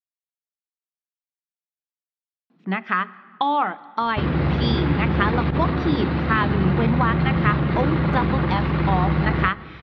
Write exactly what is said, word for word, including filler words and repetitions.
นะคะ R I P นะคะแล้วก็ขีดค่ะหรือเว้นวรรคนะคะ O double F off นะคะ